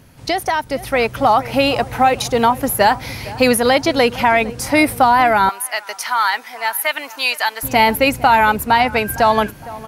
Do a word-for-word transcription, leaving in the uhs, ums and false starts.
Just after three o'clock, he approached an officer. He was allegedly carrying two firearms at the time. And now Seven News understands these firearms may have been stolen